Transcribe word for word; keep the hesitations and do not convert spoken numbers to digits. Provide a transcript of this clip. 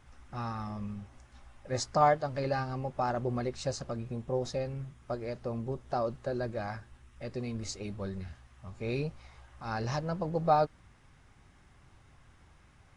um, restart ang kailangan mo para bumalik siya sa pagiging frozen. Pag itong boot taud talaga, ito na yung disable niya. Okay? Uh, lahat ng pagbabago